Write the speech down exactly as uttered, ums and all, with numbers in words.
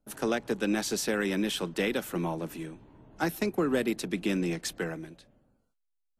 I've collected the necessary initial data from all of you. I think we're ready to begin the experiment.